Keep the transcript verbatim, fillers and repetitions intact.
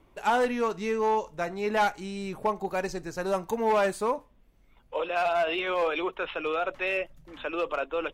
Adrio, Diego, Daniela y Juan Cucarese te saludan. ¿Cómo va eso? Hola Diego, el gusto de saludarte. Un saludo para todos los